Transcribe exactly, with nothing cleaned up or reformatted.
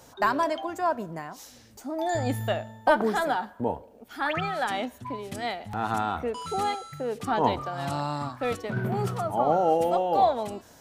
나만의 꿀조합이 있나요? 저는 있어요. 딱 어, 뭐 하나. 뭐? 바닐라 아이스크림에 아하. 그 쿠앤크 과자 어. 있잖아요. 아. 그걸 이제 부숴서 섞어 먹는.